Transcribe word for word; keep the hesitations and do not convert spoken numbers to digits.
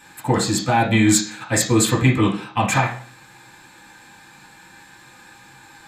of course, is bad news, I suppose, for people on track